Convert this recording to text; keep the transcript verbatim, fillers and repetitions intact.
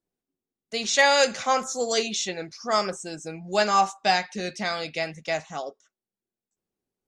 They shouted consolation and promises and went off back to the town again to get help.